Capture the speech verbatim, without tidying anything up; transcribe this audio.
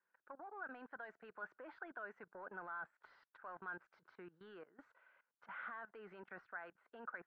But what will it mean for those people, especially those who bought in the last twelve months to two years, to have these interest rates increase?